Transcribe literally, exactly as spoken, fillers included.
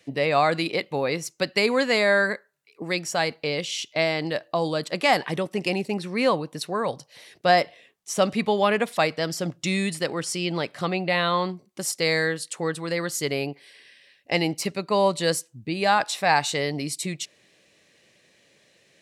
They are the It Boys, but they were there ringside-ish. And alleged, again, I don't think anything's real with this world, but some people wanted to fight them. Some dudes that were seen like coming down the stairs towards where they were sitting. And in typical just biatch fashion, these two ch-